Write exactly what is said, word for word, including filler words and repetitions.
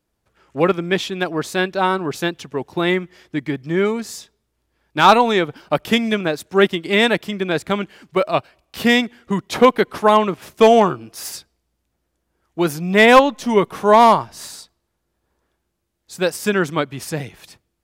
What are the mission that we're sent on? We're sent to proclaim the good news, not only of a kingdom that's breaking in, a kingdom that's coming, but a king who took a crown of thorns, was nailed to a cross so that sinners might be saved.